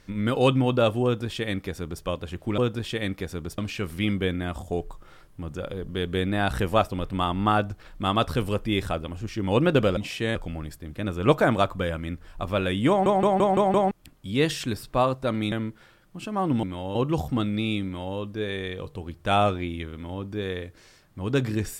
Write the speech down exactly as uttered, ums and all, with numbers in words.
מאוד מאוד אהבו את זה שאין כסף בספרטה, שכולם אהבו את זה שאין כסף בספרטה, שווים בעיני החוק, בעיני החברה, זאת אומרת, מעמד, מעמד חברתי אחד, זה משהו שמאוד מדבר על אנשי הקומוניסטים, כן? אז זה לא קיים רק בימין, אבל היום יש לספרטה מין, כמו שאמרנו, מאוד לוחמני, מאוד אוטוריטרי ומאוד מאוד אגרסיבי.